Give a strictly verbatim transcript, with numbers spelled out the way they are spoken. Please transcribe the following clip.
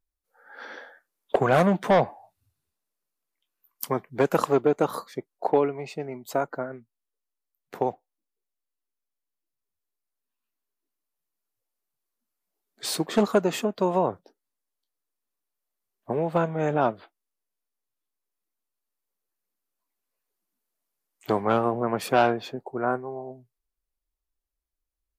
כולנו פה. זאת אומרת, בטח ובטח שכל מי שנמצא כאן פה. סוג של חדשות טובות. לא מובן מאליו. זה אומר למשל שכולנו